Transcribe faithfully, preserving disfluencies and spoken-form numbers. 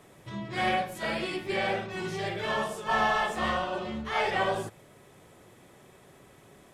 Lepce i wiertusiek rozważał, aj roz...